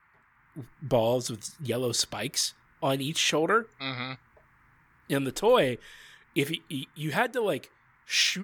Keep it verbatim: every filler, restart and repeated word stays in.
balls with yellow spikes on each shoulder. Mm-hmm. And the toy, if you, you had to like shoot